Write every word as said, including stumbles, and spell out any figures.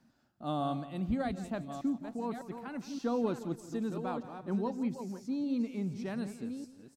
Um, and here I just have two quotes to kind of show us what sin is about and what we've seen in Genesis.